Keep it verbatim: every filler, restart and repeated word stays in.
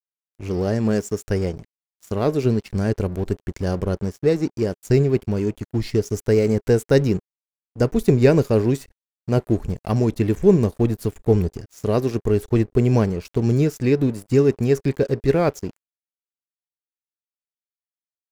желаемое состояние. Сразу же начинает работать петля обратной связи и оценивать мое текущее состояние тест один. Допустим, я нахожусь на кухне, а мой телефон находится в комнате. Сразу же происходит понимание, что мне следует сделать несколько операций.